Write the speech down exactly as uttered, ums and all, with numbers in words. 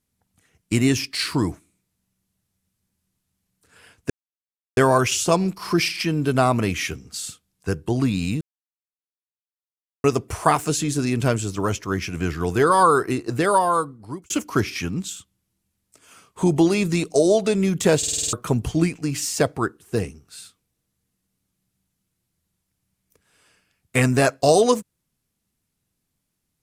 It is true. There are some Christian denominations that believe one of the prophecies of the end times is the restoration of Israel. There are, there are groups of Christians who believe the Old and New Testament are completely separate things, and that all of